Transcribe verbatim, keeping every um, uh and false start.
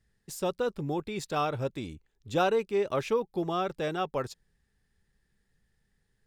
સતત મોટી સ્ટાર હતી, જ્યારે કે અશોક કુમાર તેના પડછ